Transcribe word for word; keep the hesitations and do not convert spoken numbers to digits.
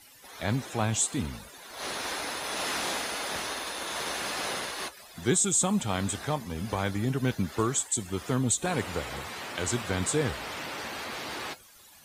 and flash steam. This is sometimes accompanied by the intermittent bursts of the thermostatic valve as it vents air.